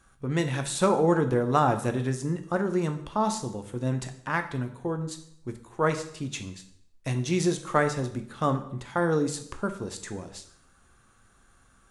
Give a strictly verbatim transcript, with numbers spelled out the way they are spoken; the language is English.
But men have so ordered their lives that it is utterly impossible for them to act in accordance with Christ's teachings, and Jesus Christ has become entirely superfluous to us.